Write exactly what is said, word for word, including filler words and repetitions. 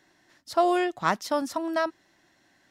서울, 과천, 성남